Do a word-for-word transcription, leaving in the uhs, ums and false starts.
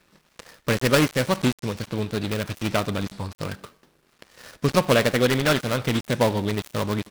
Ponete barista è fortissimo, a un certo punto diviene precipitato dagli sponsor, ecco. Purtroppo le categorie minori sono anche viste poco, quindi ci sono pochi